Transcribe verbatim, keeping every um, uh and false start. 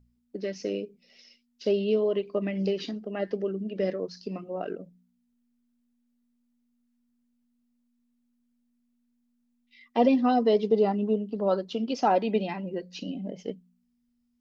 जैसे चाहिए हो रिकमेंडेशन तो मैं तो बोलूंगी बेरोज की मंगवा लो। अरे हाँ, वेज बिरयानी भी उनकी बहुत अच्छी, उनकी सारी बिरयानी अच्छी हैं वैसे।